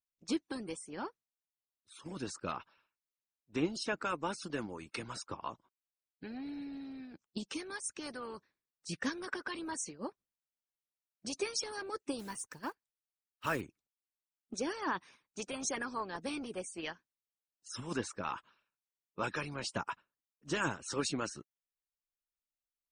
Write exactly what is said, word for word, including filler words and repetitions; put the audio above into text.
じゅっぷんですよ。そうですか。電車かバスでも行けますか？うーん、行けますけど、時間がかかりますよ。自転車は持っていますか？はい。じゃあ、自転車の方が便利ですよ。そうですか。わかりました。じゃあ、そうします。